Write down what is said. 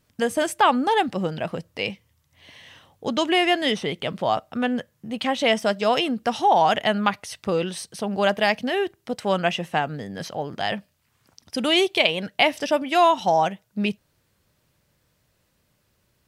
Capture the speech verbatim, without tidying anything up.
Sen stannar den på hundrasjuttio. Och då blev jag nyfiken på, men det kanske är så att jag inte har en maxpuls som går att räkna ut på tvåhundratjugofem minus ålder. Så då gick jag in, eftersom jag har mitt